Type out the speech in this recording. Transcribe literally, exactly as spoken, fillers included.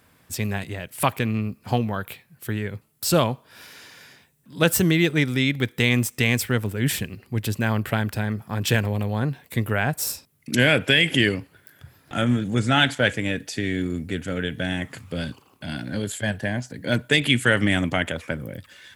Seen that yet. Fucking homework for you. So let's immediately lead with Dan's Dance Revolution, which is now in primetime on Channel one oh one. Congrats. Yeah, thank you. I was not expecting it to get voted back, but uh, it was fantastic. Uh, thank you for having me on the podcast, by the way.